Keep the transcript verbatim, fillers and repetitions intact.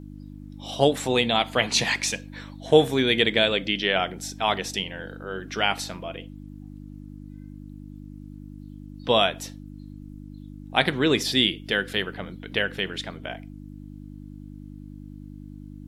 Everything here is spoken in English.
Hopefully not Frank Jackson. Hopefully they get a guy like D J Augustine or, or draft somebody. But I could really see Derek Favors coming, Derek Favors coming back.